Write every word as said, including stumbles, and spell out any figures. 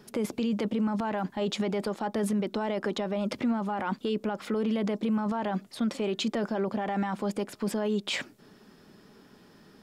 Este spirit de primăvară. Aici vedeți o fată zâmbetoare căci a venit primăvara. Ei plac florile de primăvară. Sunt fericită că lucrarea mea a fost expusă aici.